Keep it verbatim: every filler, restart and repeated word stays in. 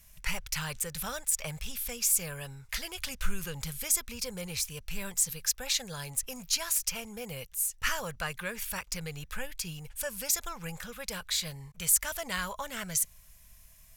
Peptides Advanced M P Face Serum. Clinically proven to visibly diminish the appearance of expression lines in just ten minutes. Powered by Growth Factor Mini Protein for visible wrinkle reduction. Discover now on Amazon.